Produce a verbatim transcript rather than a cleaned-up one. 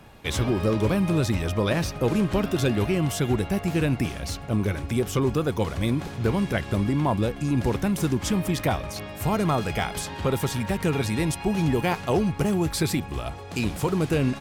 És segur del Govern de les Illes Balears obrim portes al lloguer amb seguretat i garanties, amb garantia absoluta de cobrament, de bon tracte amb l'immoble i importants deduccions fiscals. Fora mal de caps, per a facilitar que els residents puguin llogar a un preu accessible. Informa-te'n